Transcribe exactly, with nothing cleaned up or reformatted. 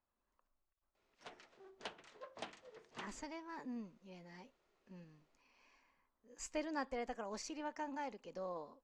あ、それはうん言えない。うん。捨てるなって言われたからお尻は考えるけど、